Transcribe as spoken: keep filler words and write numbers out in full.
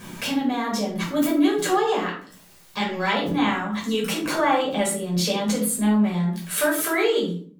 can imagine with a new toy app. And right now, you can play as the Enchanted Snowman for free.